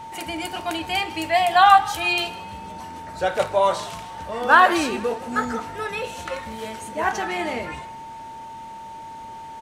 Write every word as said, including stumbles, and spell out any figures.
Siete indietro con i tempi, veloci! Sacca post! Oh, Vai! Ma non esce! Schiaccia bene!